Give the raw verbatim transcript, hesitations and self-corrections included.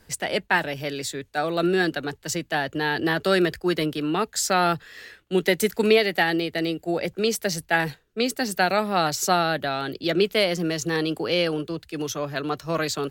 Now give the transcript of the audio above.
sitä epärehellisyyttä olla myöntämättä sitä, että nämä, nämä toimet kuitenkin maksaa. Mutta sitten kun mietitään niitä, niin kuin, että mistä sitä, mistä sitä rahaa saadaan ja miten esimerkiksi nämä niin kuin E U:n tutkimusohjelmat, Horisont